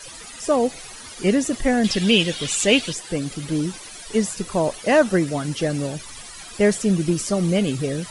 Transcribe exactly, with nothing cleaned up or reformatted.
So, it is apparent to me that the safest thing to do is to call everyone General. There seem to be so many here,